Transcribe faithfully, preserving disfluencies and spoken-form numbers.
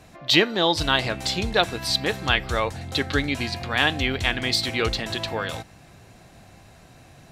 Jim Mills and I have teamed up with Smith Micro to bring you these brand new Anime Studio ten tutorials.